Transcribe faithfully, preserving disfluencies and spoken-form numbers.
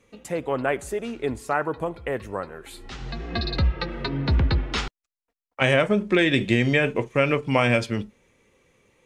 take on Night City in Cyberpunk Edgerunners. I haven't played the game yet. A friend of mine has been